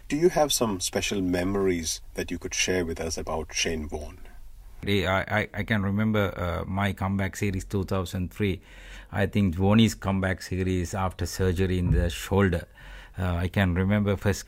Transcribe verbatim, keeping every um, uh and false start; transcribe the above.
Do you have some special memories that you could share with us about Shane Warne? I, I, I can remember uh, my comeback series two thousand three. I think Warne's comeback series after surgery in the shoulder. Uh, I can remember first